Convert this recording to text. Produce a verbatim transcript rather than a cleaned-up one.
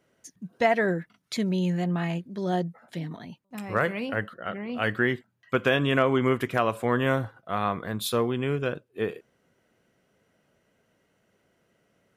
better to me than my blood family. I right. agree. I, I, agree. I agree. But then, you know, we moved to California, um, and so we knew that it,